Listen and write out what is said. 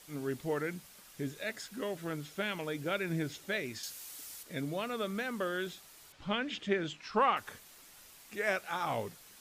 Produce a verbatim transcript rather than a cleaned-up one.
reported his ex-girlfriend's family got in his face, and one of the members punched his truck. Get out.